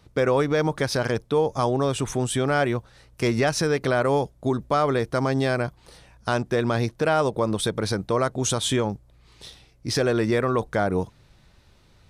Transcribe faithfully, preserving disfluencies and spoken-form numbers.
pero hoy vemos que se arrestó a uno de sus funcionarios que ya se declaró culpable esta mañana ante el magistrado cuando se presentó la acusación y se le leyeron los cargos.